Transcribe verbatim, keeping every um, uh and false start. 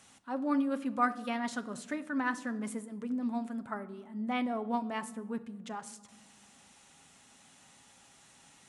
I warn you, if you bark again, I shall go straight for Master and Missus and bring them home from the party, and then, oh, won't Master whip you just.